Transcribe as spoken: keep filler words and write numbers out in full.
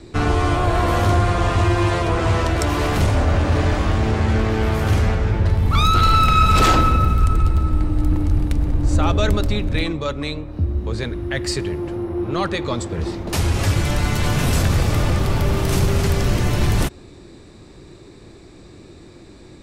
Sabarmati train burning was an accident, not a conspiracy.